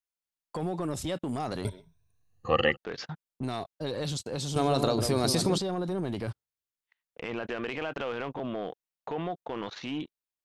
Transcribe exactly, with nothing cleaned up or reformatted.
¿Cómo conocí a tu madre? Correcto, esa. No, eso, eso es una mala traducción. ¿Así es como se llama en Latinoamérica? En Latinoamérica la tradujeron como ¿cómo conocí